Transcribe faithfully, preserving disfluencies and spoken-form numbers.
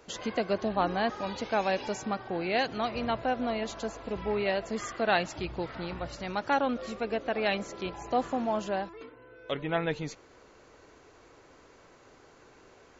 Szkity gotowane, byłam ciekawa, jak to smakuje. No i na pewno jeszcze spróbuję coś z koreańskiej kuchni, właśnie makaron jakiś wegetariański, z tofu może. Oryginalne chińskie